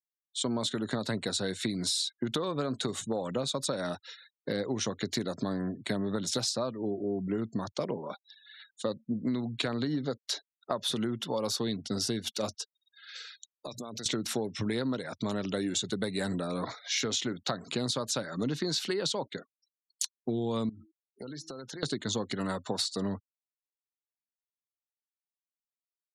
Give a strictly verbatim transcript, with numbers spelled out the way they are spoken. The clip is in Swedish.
som man skulle kunna tänka sig finns utöver en tuff vardag så att säga, eh, orsaker till att man kan bli väldigt stressad och, och bli utmattad då, va? För att nog kan livet absolut vara så intensivt att, att man till slut får problem med det, att man eldar ljuset i bägge ändar och kör slut tanken så att säga. Men det finns fler saker, och jag listade tre stycken saker i den här posten, och